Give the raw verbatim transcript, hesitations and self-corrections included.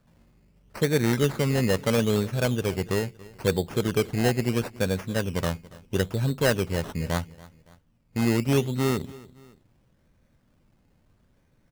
책을 읽을 수 없는 여건에 놓인 사람들에게도 제 목소리를 들려드리고 싶다는 생각이 들어 이렇게 함께하게 되었습니다. 이 오디오북이